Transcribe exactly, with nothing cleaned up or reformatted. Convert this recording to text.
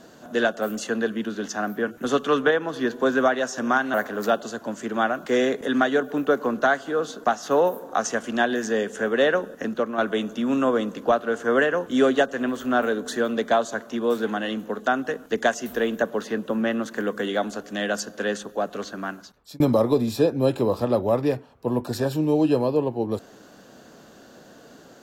de la transmisión del virus del sarampión. Nosotros vemos, y después de varias semanas para que los datos se confirmaran, que el mayor punto de contagios pasó hacia finales de febrero, en torno al veintiuno veinticuatro de febrero, y hoy ya tenemos una reducción de casos activos de manera importante, de casi treinta por ciento menos que lo que llegamos a tener hace tres o cuatro semanas. Sin embargo, dice, no hay que bajar la guardia, por lo que se hace un nuevo llamado a la población.